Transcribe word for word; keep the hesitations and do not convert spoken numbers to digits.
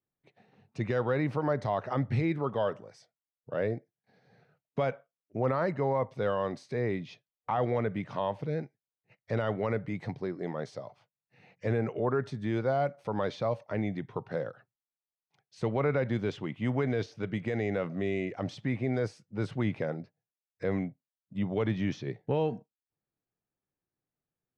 to get ready for my talk. I'm paid regardless, right? But when I go up there on stage, I want to be confident and I want to be completely myself. And in order to do that for myself, I need to prepare. So what did I do this week? You witnessed the beginning of me. I'm speaking this this weekend. And you, what did you see? Well,